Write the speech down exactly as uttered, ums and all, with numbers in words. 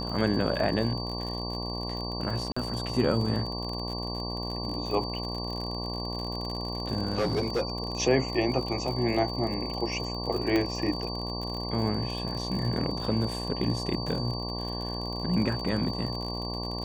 عمل له اعلان، انا حاسس انها فلوس كتير قوي يعني. بالظبط. طب انت شايف يعني انت بتنصحني ان احنا نخش في الريل استيت ده؟ اه انا مش حاسس ان احنا لو دخلنا في الريل استيت ده هننجح جامد يعني.